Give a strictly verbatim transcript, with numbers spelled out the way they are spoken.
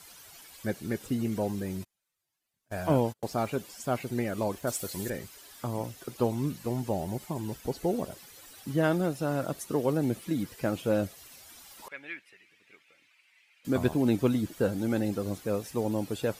med, med teambonding eh, oh. och särskilt, särskilt med lagfester som grej. Ja. De, de var nog fan något på spåret. Gärna så här att Stråle med flit kanske skämmer ut sig lite på truppen. Med ja. betoning på lite. Nu menar jag inte att han ska slå någon på käften